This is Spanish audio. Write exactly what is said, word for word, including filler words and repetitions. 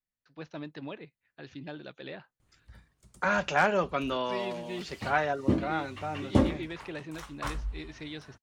supuestamente muere al final de la pelea. Ah, claro, cuando sí, sí, sí. se cae al volcán. Tal, no y, sé. y ves que la escena final es, es ellos